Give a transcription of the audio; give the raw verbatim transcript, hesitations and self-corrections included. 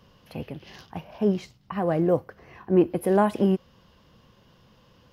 taken. I hate how I look. I mean, it's a lot easier